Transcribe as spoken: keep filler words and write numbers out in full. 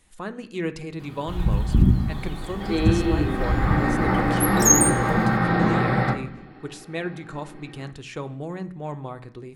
Finally irritated Yvonne most, and confirmed his dislike for her was the peculiar revolting familiarity which Smerdukov began to show more and more markedly